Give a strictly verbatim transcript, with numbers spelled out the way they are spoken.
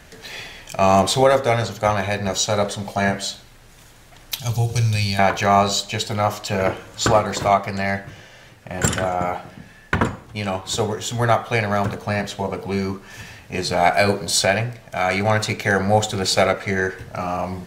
Um, so what I've done is I've gone ahead and I've set up some clamps. I've opened the uh, jaws just enough to slide our stock in there, and uh, you know, so we're, so we're not playing around with the clamps while the glue is uh, out and setting. Uh, you want to take care of most of the setup here. Um,